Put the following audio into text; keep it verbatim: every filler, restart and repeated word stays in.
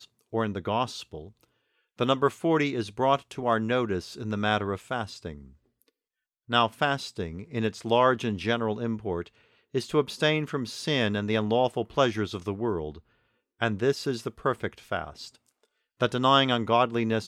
or in the Gospel, the number forty is brought to our notice in the matter of fasting. Now fasting, in its large and general import, is to abstain from sin and the unlawful pleasures of the world, and this is the perfect fast, that denying ungodliness